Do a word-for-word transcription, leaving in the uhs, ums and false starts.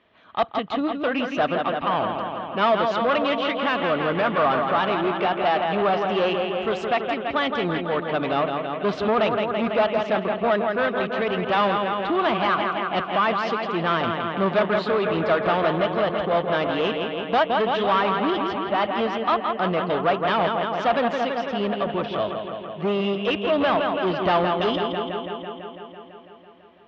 Up to two thirty-seven a pound. Now this morning in Chicago, and remember on Friday we've got that U S D A prospective planting report coming out. This morning we've got December corn currently trading down two and a half at five sixty-nine. November soybeans are down a nickel at twelve ninety-eight. But the July wheat, that is up a nickel right now, seven sixteen a bushel. The April milk is down eight.